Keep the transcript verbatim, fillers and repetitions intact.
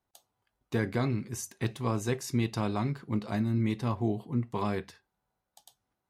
Der Gang ist etwa sechs Meter lang und einen Meter hoch und breit.